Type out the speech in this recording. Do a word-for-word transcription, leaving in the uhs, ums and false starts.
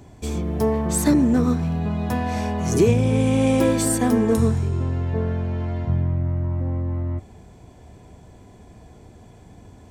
Со мной, здесь со мной.